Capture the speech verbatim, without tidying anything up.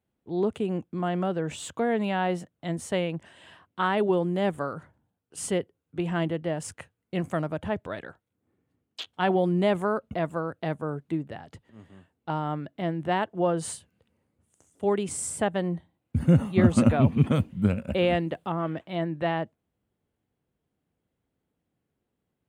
looking my mother square in the eyes and saying, I will never sit behind a desk in front of a typewriter. I will never, ever, ever do that. Mm-hmm. Um, and that was forty-seven years ago. and um, and that